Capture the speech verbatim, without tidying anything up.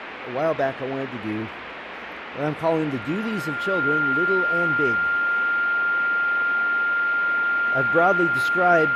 a while back I wanted to do what I'm calling the duties of children, little and big. I've broadly described